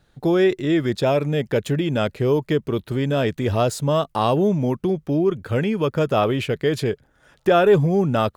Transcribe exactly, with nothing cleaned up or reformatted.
કોઈએ એ વિચારને કચડી નાખ્યો કે પૃથ્વીના ઇતિહાસમાં આવું મોટું પૂર ઘણી વખત આવી શકે છે, ત્યારે હું નાખુશ